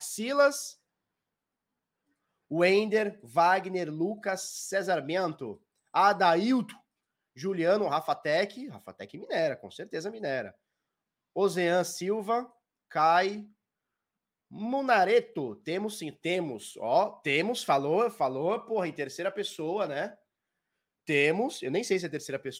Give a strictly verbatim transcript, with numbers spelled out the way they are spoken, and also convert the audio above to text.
Silas, Wender, Wagner, Lucas, César Bento, Adailton, Juliano, Rafa Tec, Rafa Tec minera, com certeza minera. Ozean Silva, Kai, Munareto, temos sim, temos, ó, temos, falou, falou, porra, em terceira pessoa, né? Temos, eu nem sei se é terceira pessoa,